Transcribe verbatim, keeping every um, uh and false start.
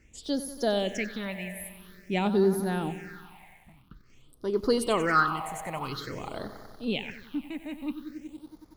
Let's just uh, take care of these yahoos now. Like, please don't run. It's just gonna waste your water. Yeah.